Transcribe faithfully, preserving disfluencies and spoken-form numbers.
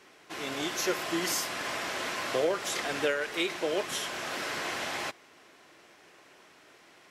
in each of these boards, and there are eight boards.